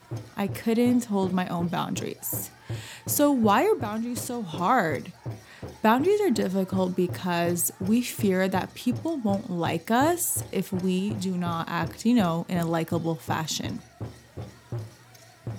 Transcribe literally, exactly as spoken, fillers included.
I couldn't hold my own boundaries. So why are boundaries so hard? Boundaries are difficult because we fear that people won't like us if we do not act, you know, in a likable fashion.